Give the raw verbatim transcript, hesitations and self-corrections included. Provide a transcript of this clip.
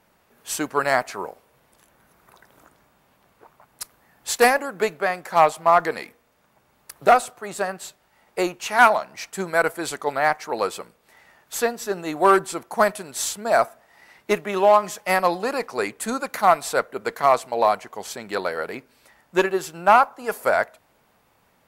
supernatural. Standard Big Bang cosmogony thus presents a challenge to metaphysical naturalism, since, in the words of Quentin Smith, it belongs analytically to the concept of the cosmological singularity that it is not the effect